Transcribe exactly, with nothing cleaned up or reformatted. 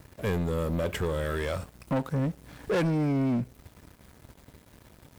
in the metro area. Okay. And